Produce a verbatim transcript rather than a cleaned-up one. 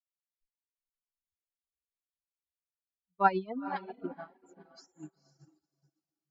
Военная операция в Сирии.